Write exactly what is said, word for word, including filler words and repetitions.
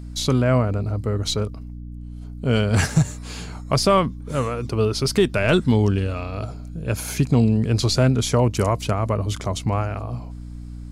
så laver jeg den her burger selv. Øh, og så, du ved, så skete der alt muligt, og jeg fik nogle interessante, sjove jobs. Jeg arbejder hos Claus Meyer, og